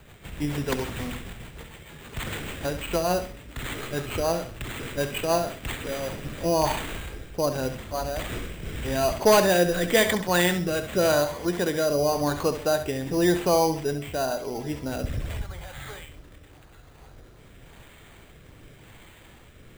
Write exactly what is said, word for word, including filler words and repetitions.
Easy double swing. Headshot. Headshot. Headshot. Yeah. Oh. Quad head. Quad head. Yeah. Quad head. I can't complain, but uh, we could have got a lot more clips that game. Kill yourselves in chat. Oh, he's mad.